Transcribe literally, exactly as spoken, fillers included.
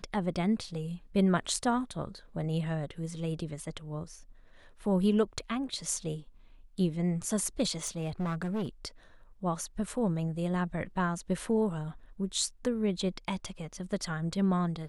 evidently been much startled when he heard who his lady visitor was, for he looked anxiously, even suspiciously at Marguerite, whilst performing the elaborate bows before her which the rigid etiquette of the time demanded.